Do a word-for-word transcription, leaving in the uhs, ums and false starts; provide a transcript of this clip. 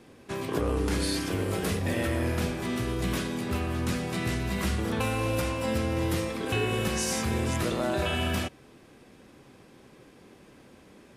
Rose through the air. This is the life.